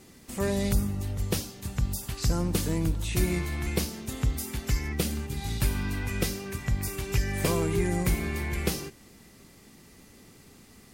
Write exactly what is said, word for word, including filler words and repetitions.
Frame something cheap for you.